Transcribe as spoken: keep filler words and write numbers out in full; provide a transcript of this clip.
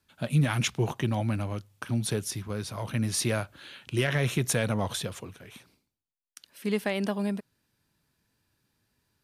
äh, in Anspruch genommen, aber grundsätzlich war es auch eine sehr lehrreiche Zeit, aber auch sehr erfolgreich. Viele Veränderungen